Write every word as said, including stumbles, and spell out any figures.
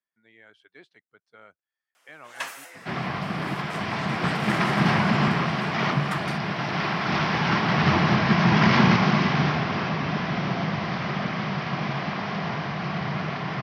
the uh, sadistic, but uh, you know.